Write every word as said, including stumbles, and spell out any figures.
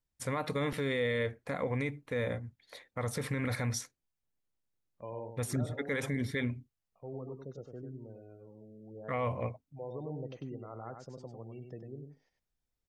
سمعته كمان في بتاع أغنية آه، رصيف نمرة خمسة. اه بس لا، مش فاكر اسم هو الفيلم. هو له كذا فيلم، آه، اه ويعني اه. معظمهم ناجحين على عكس مثلا مغنيين تانيين.